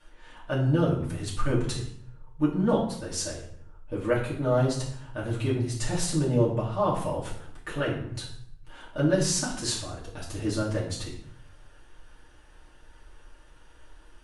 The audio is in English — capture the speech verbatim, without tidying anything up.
and known for his probity, would not, they say, have recognised and have given his testimony on behalf of the claimant, unless satisfied as to his identity.